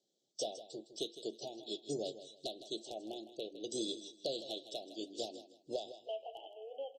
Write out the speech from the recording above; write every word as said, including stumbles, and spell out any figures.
จากทุกทิศทุกทางอีกด้วยดังที่ท่านนางเปรมฤดีได้ให้การยืนยันว่าในขณะนี้เนี่ย